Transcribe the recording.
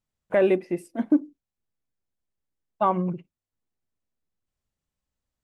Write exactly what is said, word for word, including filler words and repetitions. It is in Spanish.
Apocalipsis. Zombie.